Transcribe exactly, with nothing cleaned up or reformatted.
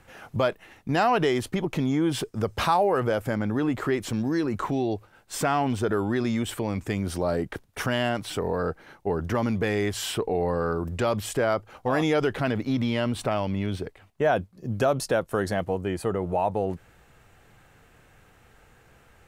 But nowadays, people can use the power of F M and really create some really cool sounds that are really useful in things like trance or, or drum and bass or dubstep or any other kind of E D M style music. Yeah, dubstep, for example, the sort of wobble